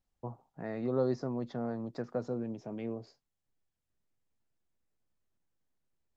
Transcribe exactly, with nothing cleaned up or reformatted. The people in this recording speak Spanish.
Eh, yo lo he visto mucho en muchas casas de mis amigos.